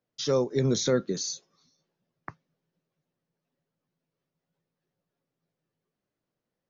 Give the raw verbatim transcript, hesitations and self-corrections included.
show in the circus.